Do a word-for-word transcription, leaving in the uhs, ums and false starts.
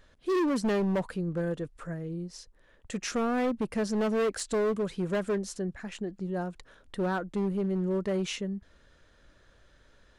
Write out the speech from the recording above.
He was no mockingbird of praise. To try, because another extolled what he reverenced and passionately loved, to outdo him in laudation.